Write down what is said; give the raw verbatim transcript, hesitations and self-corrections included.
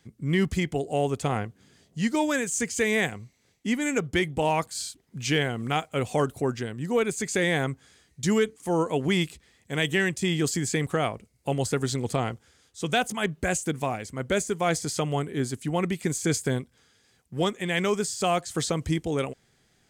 new people all the time. You go in at six a.m., even in a big box gym, not a hardcore gym. You go in at six a.m., do it for a week, and I guarantee you'll see the same crowd almost every single time. So that's my best advice. My best advice to someone is if you want to be consistent, one, and I know this sucks for some people that don't,